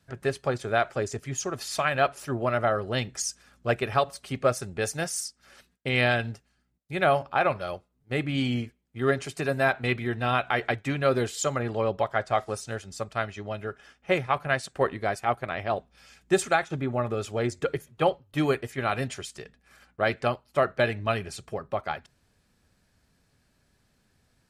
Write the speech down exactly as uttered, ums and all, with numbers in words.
at this place or that place, if you sort of sign up through one of our links, like it helps keep us in business. And, you know, I don't know, maybe you're interested in that. Maybe you're not. I, I do know there's so many loyal Buckeye Talk listeners, and sometimes you wonder, hey, how can I support you guys? How can I help? This would actually be one of those ways. If, don't do it if you're not interested, right? Don't start betting money to support Buckeye.